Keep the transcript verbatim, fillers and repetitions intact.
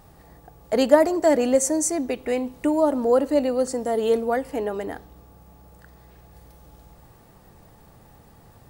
regarding the relationship between two or more variables in the real world phenomena.